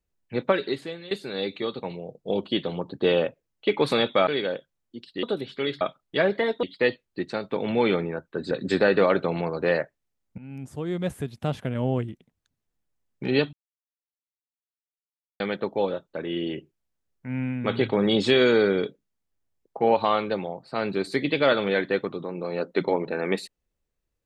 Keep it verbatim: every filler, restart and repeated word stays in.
やっぱり エスエヌエス の影響とかも大きいと思ってて、結構そのやっぱ一人が生きて、ことで一人がやりたいこと生きたいってちゃんと思うようになった時代、時代ではあると思うので、うん、そういうメッセージ確かに多い。で、やっぱやめとこうだったり、うまあ結ん。構にじゅう後半でもさんじゅう過ぎてからでもやりたいことどんどんやっていこうみたいなメッセージ